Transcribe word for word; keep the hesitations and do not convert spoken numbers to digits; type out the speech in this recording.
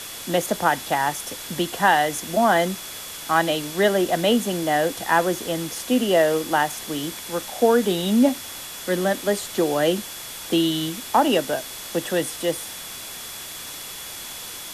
missed a podcast because, one, on a really amazing note, I was in studio last week recording Relentless Joy, the audiobook, which was just